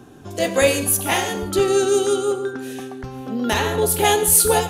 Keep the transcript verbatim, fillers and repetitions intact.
their brains can do. Mammals can swim